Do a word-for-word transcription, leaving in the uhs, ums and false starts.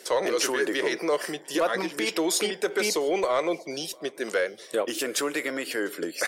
sagen. Also wir, wir hätten auch mit dir angestoßen mit der Person an und nicht mit dem Wein. Ja. Ich entschuldige mich höflichst.